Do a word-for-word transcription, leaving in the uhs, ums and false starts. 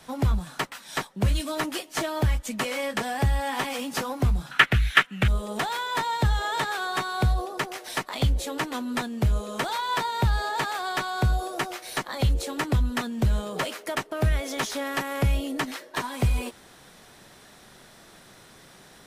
Oh mama, when you gonna get your act together? I ain't your mama, no. I ain't your mama, no. I ain't your mama, no. Wake up, arise and shine.